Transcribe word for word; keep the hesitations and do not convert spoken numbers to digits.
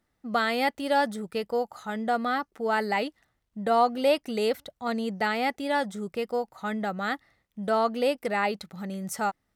बायाँतिर झुकेको खण्डमा प्वाललाई 'dogleg left' अनि दायाँतिर झुकेको खण्डमा 'डगलेग राइट' भनिन्छ।